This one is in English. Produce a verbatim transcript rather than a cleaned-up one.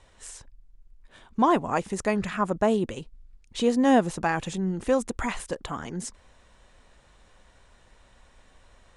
My wife is going to have a baby. She is nervous about it and feels depressed at times.